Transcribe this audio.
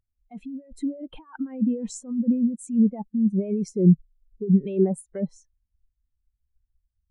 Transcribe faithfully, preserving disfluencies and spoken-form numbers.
If you were to wear a cap, my dear, somebody would see the difference very soon, wouldn't they, Miss Spruce?